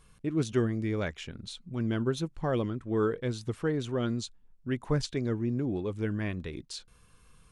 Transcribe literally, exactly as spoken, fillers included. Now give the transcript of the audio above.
It was during the elections, when members of Parliament were, as the phrase runs, requesting a renewal of their mandates.